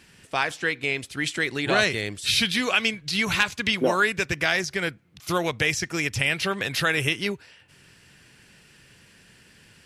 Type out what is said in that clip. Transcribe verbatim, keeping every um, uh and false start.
Five straight games, three straight leadoff right. games. Should you, I mean, do you have to be no. worried that the guy is going to throw a basically a tantrum and try to hit you?